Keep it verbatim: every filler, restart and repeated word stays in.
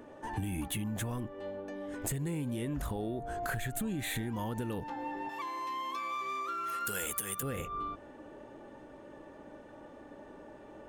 绿军装在那年头可是最时髦的喽。对对对，